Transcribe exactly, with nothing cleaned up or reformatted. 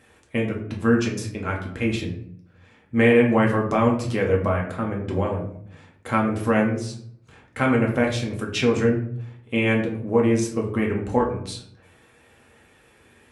and of divergence in occupation. Man and wife are bound together by a common dwelling, common friends, common affection for children, and what is of great importance,